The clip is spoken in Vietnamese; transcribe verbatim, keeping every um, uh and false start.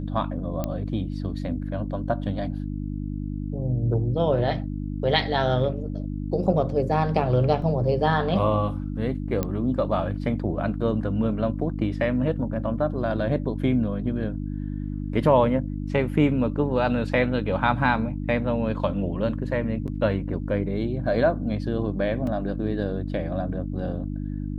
điện thoại và bảo ấy thì rồi xem phim tóm tắt cho nhanh. Ừ, đúng rồi đấy. Với lại là cũng không có thời gian, càng lớn càng không có thời gian ấy. Ờ, đấy kiểu đúng như cậu bảo ấy, tranh thủ ăn cơm tầm mười mười lăm phút thì xem hết một cái tóm tắt là là hết bộ phim rồi. Chứ bây giờ cái trò nhá, xem phim mà cứ vừa ăn rồi xem rồi kiểu ham ham ấy, xem xong rồi khỏi ngủ luôn, cứ xem đến cứ cày kiểu cày đấy ấy lắm. Ngày xưa hồi bé còn làm được, bây giờ trẻ còn làm được, giờ